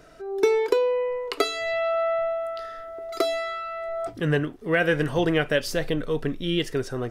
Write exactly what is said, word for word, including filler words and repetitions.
And then rather than holding out that second open E, it's going to sound like